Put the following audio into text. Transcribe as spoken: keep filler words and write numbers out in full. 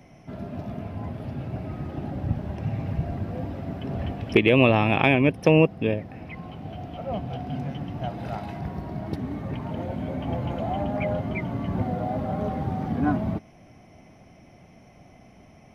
Video mau lah nggak nggak semut deh.